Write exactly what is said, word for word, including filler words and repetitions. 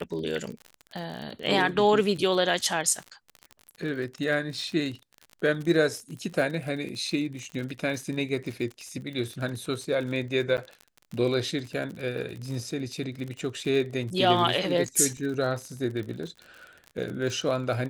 buluyorum. Ee, eğer doğru videoları açarsak. Evet, yani şey, ben biraz iki tane hani şeyi düşünüyorum. Bir tanesi negatif etkisi, biliyorsun. Hani sosyal medyada dolaşırken e, cinsel içerikli birçok şeye denk Ya gelebiliyorsun. Bu da evet. çocuğu rahatsız edebilir. E, ve şu anda hani